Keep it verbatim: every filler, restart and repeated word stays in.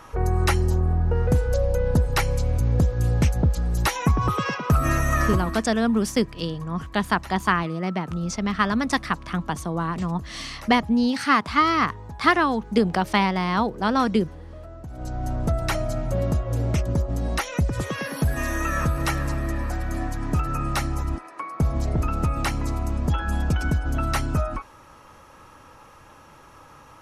คือเราก็จะเริ่มรู้สึกเองเนาะกระสับกระส่ายหรืออะไรแบบนี้ใช่ไหมคะแล้วมันจะขับทางปัสสาวะเนาะแบบนี้ค่ะถ้าถ้าเราดื่มกาแฟแล้วแล้วเราดื่ม